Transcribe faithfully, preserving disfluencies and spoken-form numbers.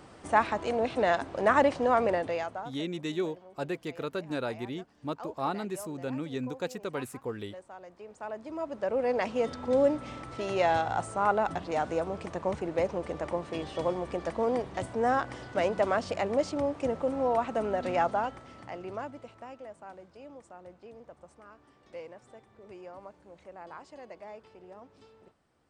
ಏನಿದೆಯೋ ಅದಕ್ಕೆ ಕೃತಜ್ಞರಾಗಿರಿ ಮತ್ತು ಆನಂದಿಸುವುದನ್ನು ಎಂದು ಖಚಿತಪಡಿಸಿಕೊಳ್ಳಿ. اللي ما بتحتاج لصالة جيم وصالة جيم انت بتصنعها بنفسك في يومك من خلال عشر دقائق في اليوم.